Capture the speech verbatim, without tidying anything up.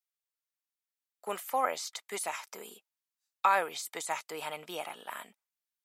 Kun Forrest pysähtyi, Iris pysähtyi hänen vierellään.